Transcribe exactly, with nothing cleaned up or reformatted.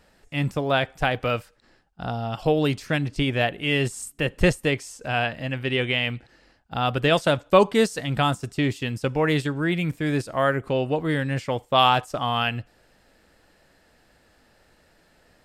intellect type of uh, holy trinity that is statistics uh, in a video game. Uh, but they also have focus and constitution. So, Bordy, as you're reading through this article, what were your initial thoughts on